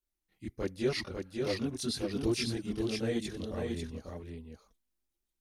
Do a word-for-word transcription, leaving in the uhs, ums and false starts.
И поддержка должны быть сосредоточены именно на этих направлениях.